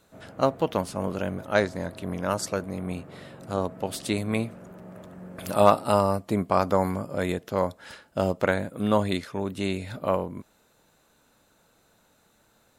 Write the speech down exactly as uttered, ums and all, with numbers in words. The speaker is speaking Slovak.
A potom samozrejme aj s nejakými následnými postihmi. A, a tým pádom je to pre mnohých ľudí